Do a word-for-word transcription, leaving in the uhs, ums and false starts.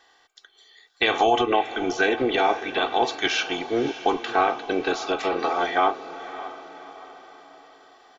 Er wurde noch im selben Jahr wieder ausgeschrieben und trat in des Referendariats